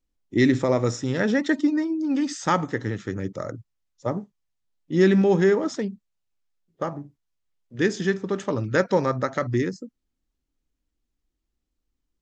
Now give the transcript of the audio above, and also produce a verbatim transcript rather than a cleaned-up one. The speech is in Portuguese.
Ele falava assim: a gente aqui nem ninguém sabe o que é que a gente fez na Itália, sabe? E ele morreu assim, sabe? Desse jeito que eu tô te falando, detonado da cabeça.